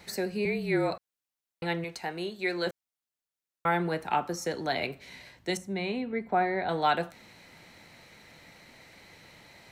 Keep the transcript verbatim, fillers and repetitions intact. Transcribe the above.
So here you're on your tummy, you're lifting arm with opposite leg. This may require a lot of